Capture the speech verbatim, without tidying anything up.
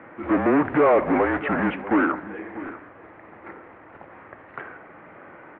The Lord God will answer his prayer.